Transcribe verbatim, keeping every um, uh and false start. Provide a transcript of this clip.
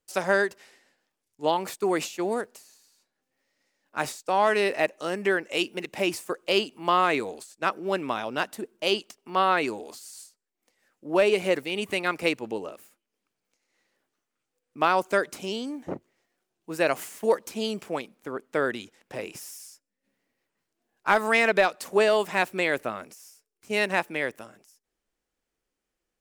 the hurt. Long story short, I started at under an eight-minute pace for eight miles. Not one mile, not two, eight miles. Way ahead of anything I'm capable of. Mile thirteen was at a fourteen point three oh pace. I've ran about twelve half marathons, ten half marathons.